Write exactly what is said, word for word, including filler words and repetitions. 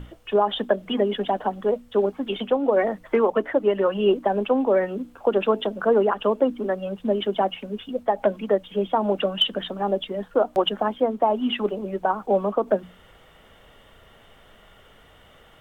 主要是本地的艺术家团队。就我自己是中国人，所以我会特别留意咱们中国人或者说整个有亚洲背景的年轻的艺术家群体在本地的这些项目中是个什么样的角色。我就发现在艺术领域吧，我们和本